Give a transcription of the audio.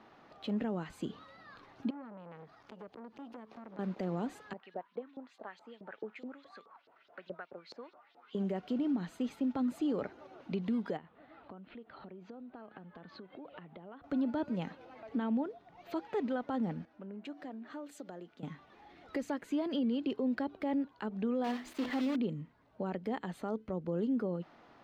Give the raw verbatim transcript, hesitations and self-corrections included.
Cendrawasih. Di Wamena, tiga puluh tiga korban tewas akibat demonstrasi yang berujung rusuh. Penyebab rusuh hingga kini masih simpang siur. Diduga konflik horizontal antar suku adalah penyebabnya. Namun, fakta di lapangan menunjukkan hal sebaliknya. Kesaksian ini diungkapkan Abdullah Sihanuddin, warga asal Probolinggo,